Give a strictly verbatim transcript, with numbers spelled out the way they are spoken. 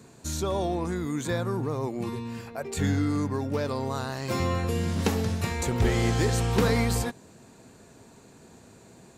Soul who's ever rode a tube or wet a line. To me, this place